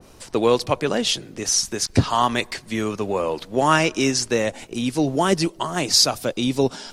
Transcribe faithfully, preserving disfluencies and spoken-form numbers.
for the world's population, this, this karmic view of the world. Why is there evil? Why do I suffer evil?